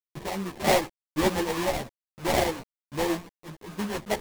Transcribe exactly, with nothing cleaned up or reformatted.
كان قال يوم من الايام قال لو الدنيا